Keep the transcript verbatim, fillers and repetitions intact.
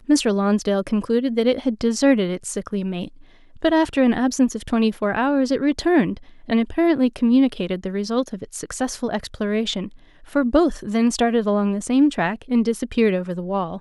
Mister Lonsdale concluded that it had deserted its sickly mate, but after an absence of twenty-four hours it returned, and apparently communicated the result of its successful exploration, for both then started along the same track and disappeared over the wall.